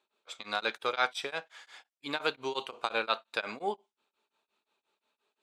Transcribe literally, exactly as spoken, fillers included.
właśnie na lektoracie i nawet było to parę lat temu,